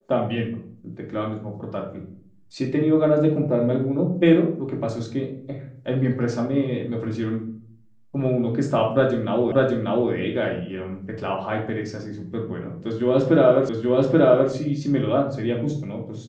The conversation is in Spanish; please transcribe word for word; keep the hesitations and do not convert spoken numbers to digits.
También, el teclado mismo portátil. Sí he tenido ganas de comprarme alguno, pero lo que pasó es que eh, en mi empresa me, me ofrecieron como uno que estaba por allá en una, bo- por allá en una bodega y era un teclado HyperX así súper bueno. Entonces yo voy a esperar a ver, entonces yo voy a esperar a ver si, si me lo dan, sería justo, ¿no? Pues